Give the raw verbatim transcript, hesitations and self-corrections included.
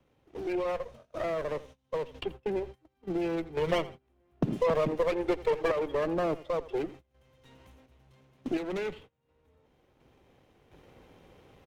we are uh, restricting the women for entering the temple. I don't know exactly. Even if